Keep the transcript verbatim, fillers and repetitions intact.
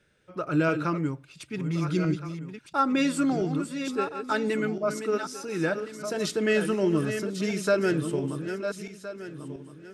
alakam yok. Hiçbir bilgim yok. Ha, mezun oldum. İşte annemin baskısıyla sen işte mezun olmalısın. Bilgisayar mühendisi olmalısın.